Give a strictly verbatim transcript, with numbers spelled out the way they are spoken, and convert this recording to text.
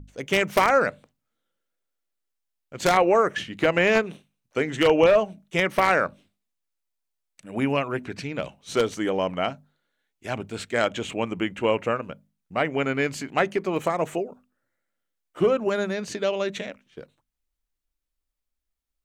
They can't fire him. That's how it works. You come in, things go well, can't fire him. And we want Rick Pitino, says the alumni. Yeah, but this guy just won the Big twelve tournament. Might win an N C double A, might get to the Final Four. Could win an N C double A championship.